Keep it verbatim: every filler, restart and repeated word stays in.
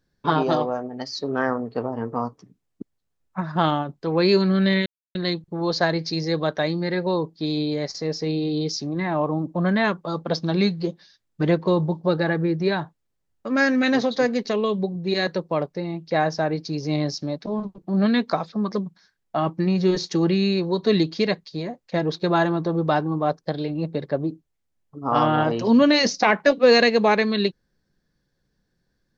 हाँ किया हाँ। हुआ है, मैंने सुना है उनके बारे में बहुत। हाँ तो वही उन्होंने लाइक वो सारी चीजें बताई मेरे को कि ऐसे ऐसे ये ये सीन है, और उन, उन्होंने पर्सनली मेरे को बुक वगैरह भी दिया। तो मैं मैंने अच्छा। सोचा कि चलो बुक दिया है तो पढ़ते हैं क्या सारी चीजें हैं इसमें। तो उन्होंने काफी मतलब अपनी जो स्टोरी वो तो लिखी रखी है, खैर उसके बारे में तो अभी बाद में बात कर लेंगे फिर कभी। हाँ आ, भाई। तो उन्होंने स्टार्टअप वगैरह के बारे में